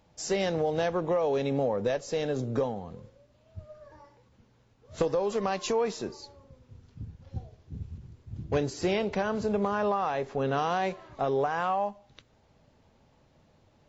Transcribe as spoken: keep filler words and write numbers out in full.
sin will never grow anymore. That sin is gone. So those are my choices. When sin comes into my life, when I allow